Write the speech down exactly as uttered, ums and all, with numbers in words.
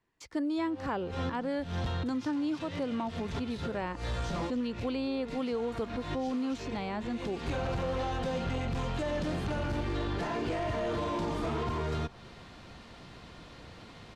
थिखोननि आंखाल आरो नोंथांनि हटेल मावख'गिरिफोरा जोंनि गले गले अजदफोरखौ नेवसिनाया जोंखौ